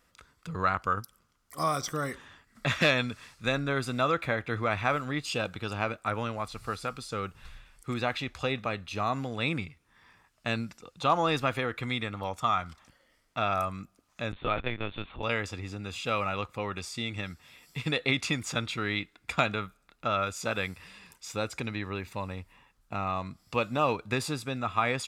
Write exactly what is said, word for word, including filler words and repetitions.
the rapper. Oh, that's great. And then there's another character who I haven't reached yet because I haven't. I've only watched the first episode, who's actually played by John Mulaney, and John Mulaney is my favorite comedian of all time. Um, and so I think that's just hilarious that he's in this show, and I look forward to seeing him in an eighteenth century kind of uh, setting. So that's going to be really funny. Um, but no, this has been the highest